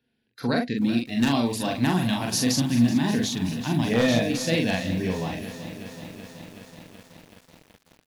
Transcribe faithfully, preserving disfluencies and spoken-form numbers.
corrected me, and now I was like, now I know how to say something that matters to me. I might yeah. actually say that in real life.